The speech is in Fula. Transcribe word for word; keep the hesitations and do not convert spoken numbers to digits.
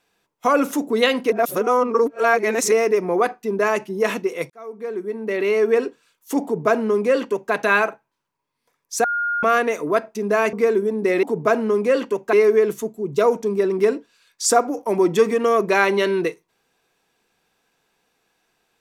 hol fuku yanke dafa non rublagene seede mo wattindaki yahde e kawgel winde rewel fuku bannongel to Qatar mane wattindagel winde fuku bannongel to rewel fuku jawtungel ngel sabu omo jogino gañande